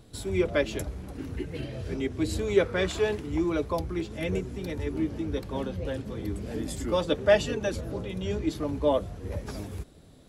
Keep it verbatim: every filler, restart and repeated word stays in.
Pursue your passion. When you pursue your passion, you will accomplish anything and everything that God has planned for you. That is true. Because the passion that's put in you is from God. Yes.